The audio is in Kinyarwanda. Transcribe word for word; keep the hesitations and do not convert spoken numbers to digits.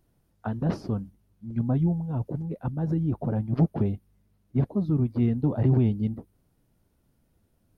Anderson nyuma y'umwaka umwe amaze yikoranye ubukwe yakoze urugendo ari wenyine